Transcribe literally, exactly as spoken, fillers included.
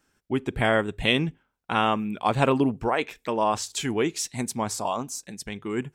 with the power of the pen. Um, I've had a little break the last two weeks, hence my silence, and it's been good.